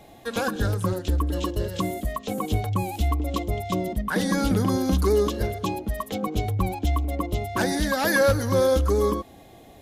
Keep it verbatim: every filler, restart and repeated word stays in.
Ayé ayé